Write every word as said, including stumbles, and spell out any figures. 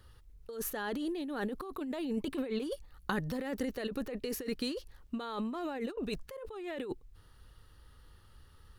ఓసారి నేను అనుకోకుండా ఇంటికి వెళ్లి అర్ధరాత్రి తలుపు తట్టేసరికి మా అమ్మ వాళ్ళు బిత్తరపోయారు.